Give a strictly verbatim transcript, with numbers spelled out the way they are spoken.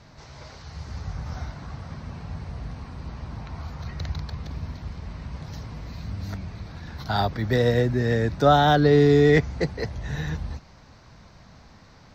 Happy birthday to Ale.